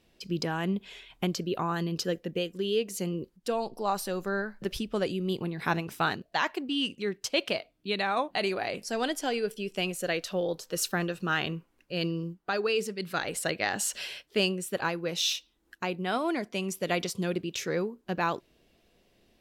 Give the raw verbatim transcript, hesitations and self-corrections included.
to be done and to be on into like the big leagues. And don't gloss over the people that you meet when you're having fun. That could be your ticket, you know? Anyway, so I want to tell you a few things that I told this friend of mine in by ways of advice, I guess, things that I wish I'd known or things that I just know to be true about